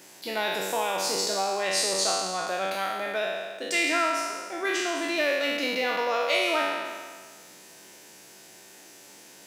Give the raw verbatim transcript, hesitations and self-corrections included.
you know, the file system O S or something like that. I can't remember the details. Original video linked in down below. Anyway,